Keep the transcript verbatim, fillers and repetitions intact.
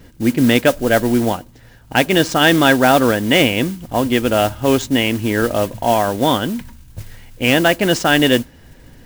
We can make up whatever we want. I can assign my router a name. I'll give it a host name here of R one. And I can assign it a